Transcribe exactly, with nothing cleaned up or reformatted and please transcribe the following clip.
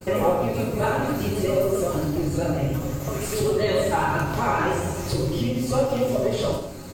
So there's a advice to keep such information